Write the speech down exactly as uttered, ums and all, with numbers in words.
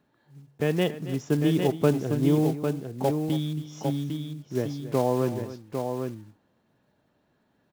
Bennett recently opened a new Kopi C restaurant.